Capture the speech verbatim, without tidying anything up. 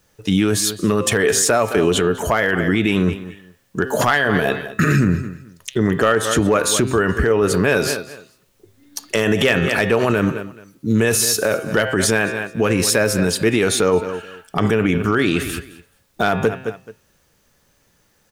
the U S military itself, it was a required reading requirement in regards to what super imperialism is. And again, I don't want to misrepresent uh, what he says in this video, so I'm going to be brief. Uh, but